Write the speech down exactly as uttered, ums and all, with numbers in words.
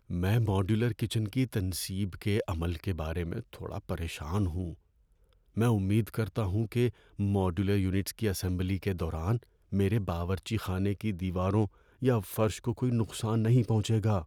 میں modular kitchen کی تنصیب کے عمل کے بارے میں تھوڑا پریشان ہوں۔ میں امید کرتا ہوں کہ ماڈیولر یونٹس کی اسمبلی کے دوران میرے باورچی خانے کی دیواروں یا فرش کو کوئی نقصان نہیں پہنچے گا۔